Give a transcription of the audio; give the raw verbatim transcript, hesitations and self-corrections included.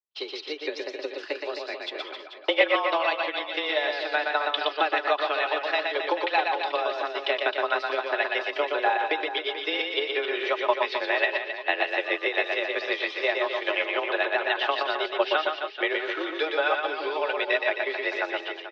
qui explique cette très grosse facture. Également dans l'actualité ce matin, toujours pas d'accord sur les retraites, le conclave entre syndicats et patronat se heurte à la question de la pénibilité et de l'usure professionnelle. La C F D, la C F E C G C annonce une réunion de la dernière chance lundi prochain, mais le flou demeure toujours, le MEDEF accuse les syndicats.